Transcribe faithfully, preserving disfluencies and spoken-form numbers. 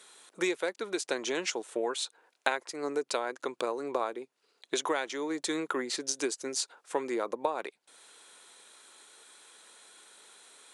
The effect of this tangential force, acting on the tide-compelling body, is gradually to increase its distance from the other body.